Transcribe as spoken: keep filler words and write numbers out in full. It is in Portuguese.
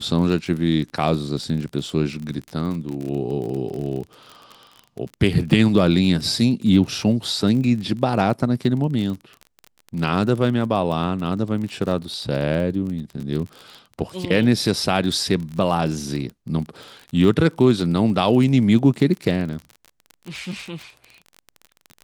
já tive casos assim de pessoas gritando ou, ou, ou perdendo a linha assim, e eu sou um sangue de barata naquele momento. Nada vai me abalar, nada vai me tirar do sério, entendeu? Porque uhum. é necessário ser blasé. Não... E outra coisa, não dá o inimigo que ele quer, né?